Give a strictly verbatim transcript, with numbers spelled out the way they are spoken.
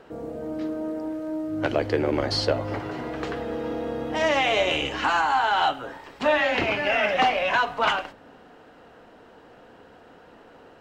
I'd like to know myself. Hey, Hob! Hey, hey, hey, how about...